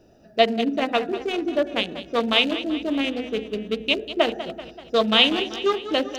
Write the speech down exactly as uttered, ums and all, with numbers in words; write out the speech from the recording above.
That means I have to change the sign. So minus into minus, it will become plus. So minus two plus